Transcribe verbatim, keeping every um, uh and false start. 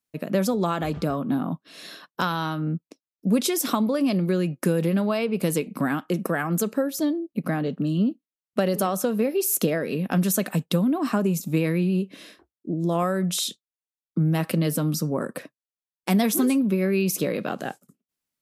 Like, there's a lot I don't know, um, which is humbling and really good in a way because it ground it grounds a person. It grounded me, but it's also very scary. I'm just like, I don't know how these very large mechanisms work. And there's something very scary about that.